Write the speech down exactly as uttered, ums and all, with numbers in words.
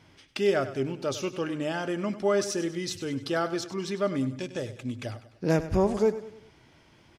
che ha tenuto a sottolineare non può essere visto in chiave esclusivamente tecnica. La pauvreté